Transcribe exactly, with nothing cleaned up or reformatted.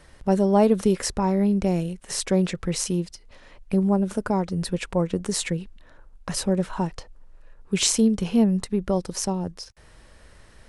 By the light of the expiring day, the stranger perceived in one of the gardens which bordered the street a sort of hut, which seemed to him to be built of sods.